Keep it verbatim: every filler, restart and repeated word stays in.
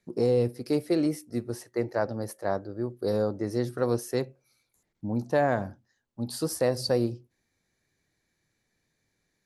Eh, fiquei feliz de você ter entrado no mestrado, viu. Eh, eu desejo para você muita muito sucesso aí.